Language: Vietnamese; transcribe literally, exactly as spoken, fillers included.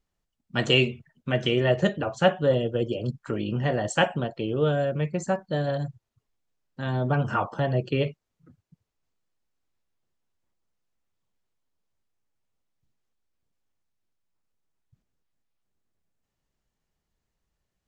mà chị mà chị là thích đọc sách về về dạng truyện hay là sách mà kiểu ờ, mấy cái sách ờ, ờ, văn học hay này kia?